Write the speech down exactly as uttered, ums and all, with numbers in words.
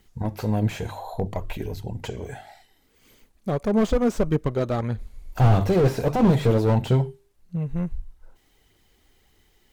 No to nam się chłopaki rozłączyły. No to możemy sobie pogadamy. A, ty jest, a Tomek się rozłączył. Mhm.